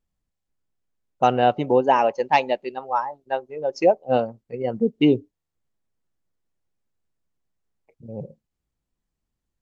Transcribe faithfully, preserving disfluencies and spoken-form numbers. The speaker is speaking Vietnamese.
Còn ờ, phim Bố Già của Trấn Thành là từ năm ngoái, năm tiếng năm trước, ờ cái nhầm từ phim. Ừ.